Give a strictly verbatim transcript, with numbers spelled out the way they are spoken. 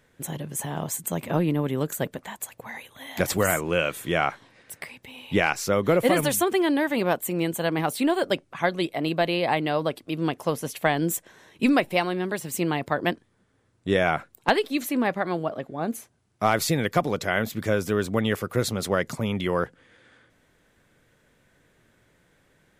inside of his house. It's like, oh, you know what he looks like, but that's like where he lives. That's where I live. Yeah. It's creepy. Yeah. So go to. It is. There's something unnerving about seeing the inside of my house. You know that like hardly anybody I know, like even my closest friends, even my family members, have seen my apartment. Yeah. I think you've seen my apartment, what, like once? Uh, I've seen it a couple of times because there was one year for Christmas where I cleaned your